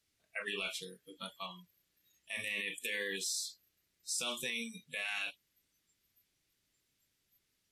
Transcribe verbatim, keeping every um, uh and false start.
every lecture with my phone. And then if there's something that